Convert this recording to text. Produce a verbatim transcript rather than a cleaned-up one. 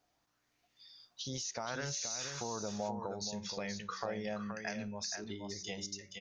His guidance for the Mongols inflamed Korean animosity against him.